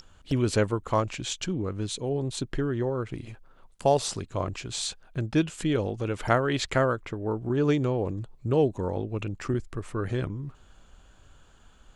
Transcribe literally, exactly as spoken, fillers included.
He was ever conscious, too, of his own superiority, falsely conscious, and did feel that if Harry's character were really known, no girl would in truth prefer him.